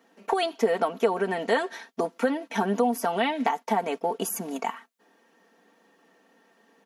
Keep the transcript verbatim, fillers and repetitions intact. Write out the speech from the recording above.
포인트 넘게 오르는 등 높은 변동성을 나타내고 있습니다.